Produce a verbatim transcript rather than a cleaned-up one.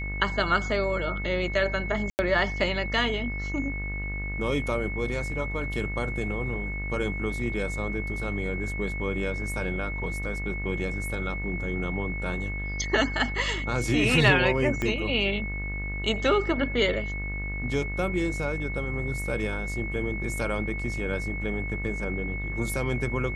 hasta más seguro, evitar tantas inseguridades que hay en la calle. No, y también podrías ir a cualquier parte, ¿no? No, por ejemplo, si irías a donde tus amigas, después podrías estar en la costa, después podrías estar en la punta de una montaña. Así, Sí, la un verdad que momentico. sí. ¿Y tú qué prefieres? Yo también, ¿sabes? Yo también me gustaría simplemente estar a donde quisiera, simplemente pensando en ello. Justamente por lo